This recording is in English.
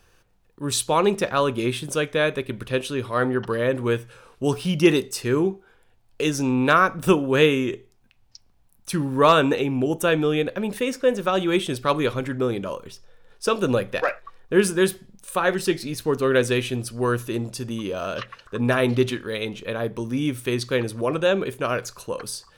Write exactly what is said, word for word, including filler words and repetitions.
responding to allegations like that that could potentially harm your brand with, well, he did it too, is not the way to run a multi-million. I mean, FaZe Clan's evaluation is probably one hundred million dollars. Something like that. Right. There's there's five or six esports organizations worth into the uh, the nine-digit range, and I believe FaZe Clan is one of them. If not, it's close.